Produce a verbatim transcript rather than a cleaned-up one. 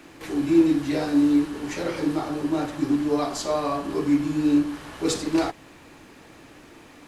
ودين الجانب وشرح المعلومات بهدوء أعصاب وبدين واستماع